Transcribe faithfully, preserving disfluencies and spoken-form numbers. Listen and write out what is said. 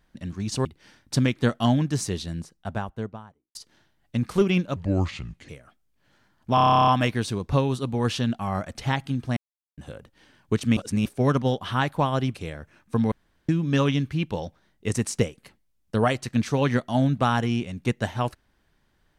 and resources to make their own decisions about their bodies, including abortion care. Lawmakers who oppose abortion are attacking Planned Parenthood, which means the affordable, high-quality care for more than two million people is at stake. The right to control your own body and get the health